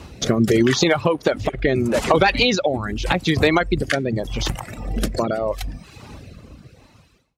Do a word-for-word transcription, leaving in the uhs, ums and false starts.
Gonna be. We just need to hope that fucking. Oh, that is orange. Actually, they might be defending it. Just flat out.